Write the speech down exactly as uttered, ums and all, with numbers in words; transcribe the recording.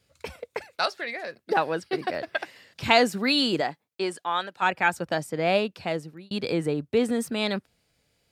That was pretty good. That was pretty good. Kez Reed is on the podcast with us today. Kez Reed is a businessman and